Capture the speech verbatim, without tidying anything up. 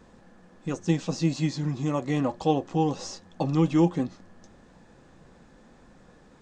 Here's Dave for C C Zoom here again, or Colopolis. I'm no joking.